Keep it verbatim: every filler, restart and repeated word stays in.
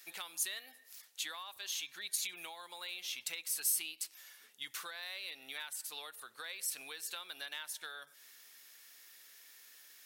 comes in to your office. She greets you normally. She takes a seat. You pray and you ask the Lord for grace and wisdom, and then ask her,